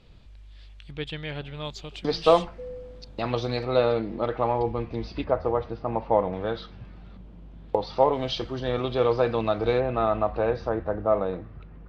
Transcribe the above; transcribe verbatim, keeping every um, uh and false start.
I będziemy jechać w nocy oczywiście. Wiesz co? Ja może nie tyle reklamowałbym TeamSpeaka, co właśnie samo forum, wiesz? Bo z forum już się później ludzie rozejdą na gry, na, na P S a i tak dalej.